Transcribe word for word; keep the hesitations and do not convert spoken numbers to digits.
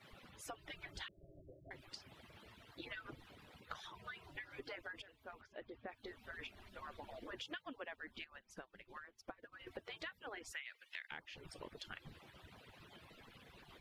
something entirely different. You know, calling neurodivergent folks a defective version of normal, which no one would ever do in so many words, by the way, but they definitely say it with their actions all the time.